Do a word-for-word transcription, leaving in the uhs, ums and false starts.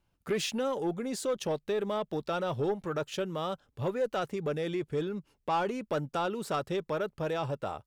કૃષ્ણ ઓગણીસસો છોત્તેરમાં પોતાના હોમ પ્રોડક્શનમાં ભવ્યતાથી બનેલી ફિલ્મ 'પાડી પન્તાલુ' સાથે પરત ફર્યા હતા.